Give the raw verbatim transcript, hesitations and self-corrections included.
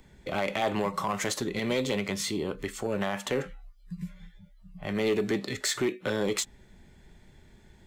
I add more contrast to the image, and you can see a before and after. I made it a bit excre uh, ex